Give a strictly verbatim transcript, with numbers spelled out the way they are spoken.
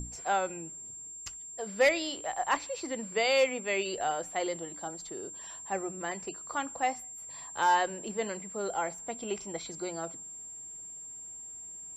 um, very, uh, actually she's been very, very uh, silent when it comes to her romantic conquests. Um, even when people are speculating that she's going out